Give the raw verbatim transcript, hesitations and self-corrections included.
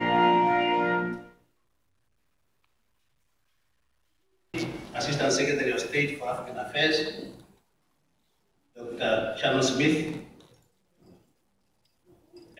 Assistant Secretary of State for African Affairs, Doctor Shannon Smith,